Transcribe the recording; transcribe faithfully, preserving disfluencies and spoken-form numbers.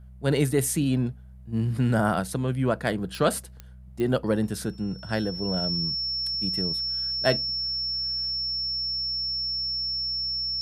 When is there seeing, nah, some of you I can't even trust. They're not read into certain high level um details. Like